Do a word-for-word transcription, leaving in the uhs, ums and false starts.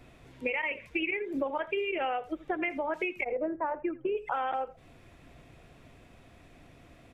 मेरा एक्सपीरियंस बहुत ही उस समय बहुत ही टेरिबल था, क्योंकि